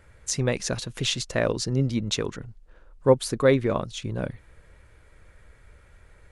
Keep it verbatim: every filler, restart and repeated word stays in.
he makes out of fishes' tails and Indian children, robs the graveyards, you know.